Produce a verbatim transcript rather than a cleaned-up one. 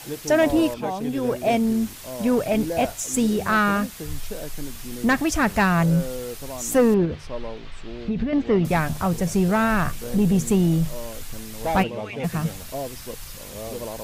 เจ้าหน้าที่ของ ยู เอ็น ยู เอ็น เอช ซี อาร์ นักวิชาการสื่อมีเพื่อนสื่ออย่างอัลจาซีรา บี บี ซี ไปด้วยนะคะ